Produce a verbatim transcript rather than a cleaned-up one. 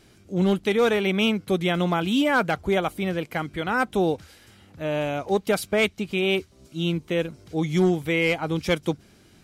Un ulteriore elemento di anomalia da qui alla fine del campionato, eh, o ti aspetti che Inter o Juve ad un certo